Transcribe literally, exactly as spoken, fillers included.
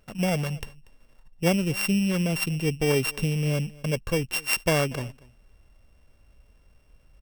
moment, one of the senior messenger boys came in and approached Spargo.